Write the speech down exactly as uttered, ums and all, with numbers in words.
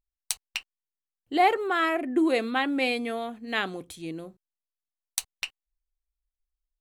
Ler mar dwe mamenyo nam otieno.